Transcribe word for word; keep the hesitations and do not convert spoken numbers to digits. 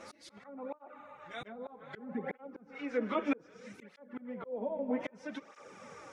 SubhanAllah, may Allah bring to grant us ease and goodness. In fact, when we go home, we can sit